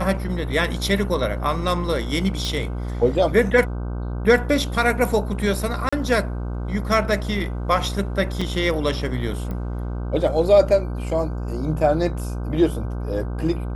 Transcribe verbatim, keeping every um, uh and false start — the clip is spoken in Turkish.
daha cümlede. Yani içerik olarak anlamlı, yeni bir şey. Hocam. Ve dört beş paragraf okutuyor sana, ancak yukarıdaki başlıktaki şeye ulaşabiliyorsun. Hocam o zaten şu an internet biliyorsun, e, click